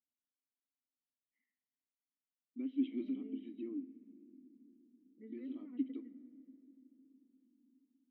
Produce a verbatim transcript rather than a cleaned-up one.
بس مش بيظهر على التلفزيون، مش بيظهر على بيظهر على التيك توك. التلفزيون.